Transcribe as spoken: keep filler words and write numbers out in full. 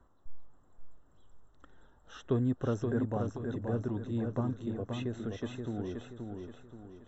Что не про Сбербанк, у тебя другие банки вообще существуют.